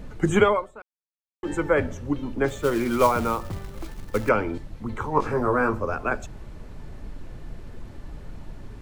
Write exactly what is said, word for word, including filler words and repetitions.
But you know what I'm saying? Events wouldn't necessarily line up again. We can't hang around for that. That's